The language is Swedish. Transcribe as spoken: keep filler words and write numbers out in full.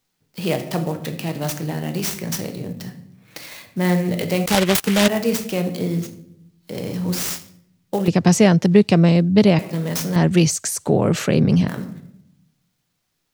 helt ta bort den kardiovaskulära risken, så är det ju inte. Men den kardiovaskulära risken i, eh, hos olika patienter brukar man ju beräkna med sån här risk score Framingham.